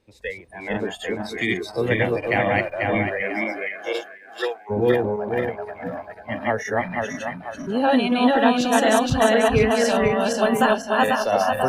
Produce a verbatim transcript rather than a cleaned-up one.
State and their students and harsh rock. Do you have any production sales here? So when's that?